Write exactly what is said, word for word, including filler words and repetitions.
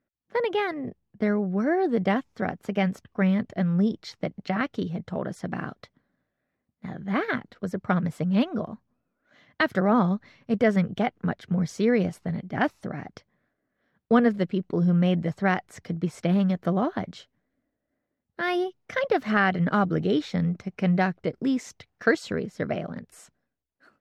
Then again, there were the death threats against Grant and Leach that Jackie had told us about. Now that was a promising angle. After all, it doesn't get much more serious than a death threat. One of the people who made the threats could be staying at the lodge. I kind of had an obligation to conduct at least cursory surveillance.